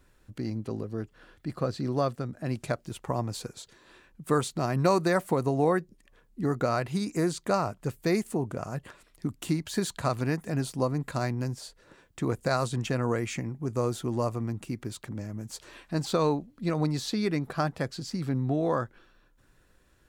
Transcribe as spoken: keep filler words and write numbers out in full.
being delivered because he loved them and he kept his promises. Verse nine, know therefore the Lord your God, he is God, the faithful God, who keeps his covenant and his loving kindness to a thousand generations with those who love him and keep his commandments. And so, you know, when you see it in context, it's even more